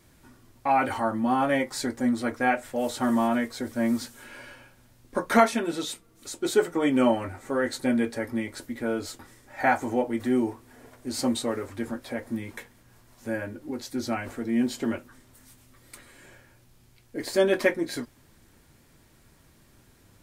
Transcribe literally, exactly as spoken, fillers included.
odd harmonics or things like that, false harmonics or things. Percussion is specifically known for extended techniques because half of what we do is some sort of different technique than what's designed for the instrument. Extended techniques of